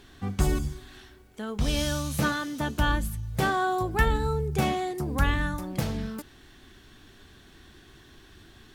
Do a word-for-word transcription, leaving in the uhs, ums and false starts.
The wheels on the bus go round and round.